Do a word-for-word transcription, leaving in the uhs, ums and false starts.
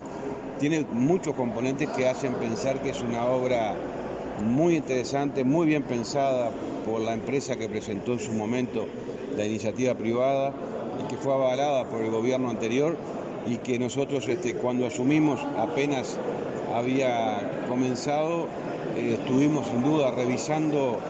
tiene muchos componentes que hacen pensar que es una obra muy interesante, muy bien pensada por la empresa que presentó en su momento la iniciativa privada y que fue avalada por el gobierno anterior, y que nosotros este, cuando asumimos apenas había comenzado, eh, estuvimos sin duda revisando